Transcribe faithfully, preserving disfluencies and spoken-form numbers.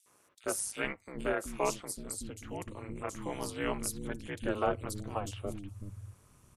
Das Senckenberg-Forschungsinstitut und Naturmuseum ist Mitglied der Leibniz-Gemeinschaft.